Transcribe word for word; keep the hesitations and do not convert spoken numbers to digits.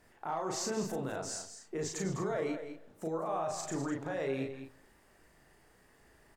Our sinfulness is too great for us to repay